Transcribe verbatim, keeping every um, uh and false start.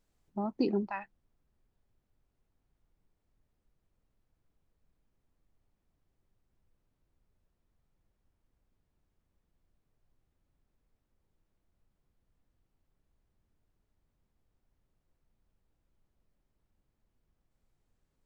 Có tiện không ta?